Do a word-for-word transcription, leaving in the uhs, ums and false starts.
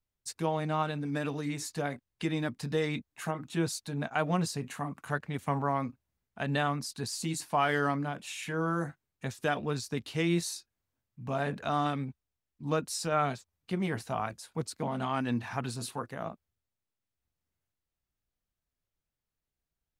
what's going on in the Middle East, uh, getting up to date. Trump just, and I want to say Trump, correct me if I'm wrong, announced a ceasefire. I'm not sure if that was the case, but um, let's uh, give me your thoughts. What's going on and how does this work out?